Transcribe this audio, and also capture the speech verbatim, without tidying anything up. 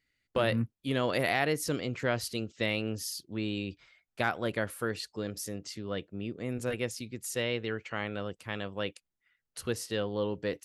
But, mm-hmm. you know, it added some interesting things. We got like our first glimpse into like mutants, I guess you could say. They were trying to like kind of like twist it a little bit